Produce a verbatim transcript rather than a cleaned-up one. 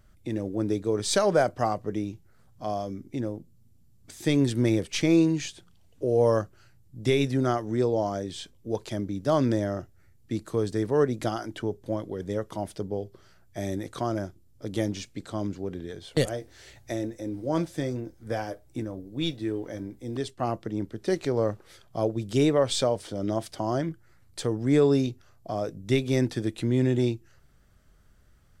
you know, when they go to sell that property, um, you know, things may have changed, or they do not realize what can be done there because they've already gotten to a point where they're comfortable, and it kind of, again, just becomes what it is, yeah. right? And and one thing that, you know, we do, and in this property in particular, uh, we gave ourselves enough time to really uh, dig into the community,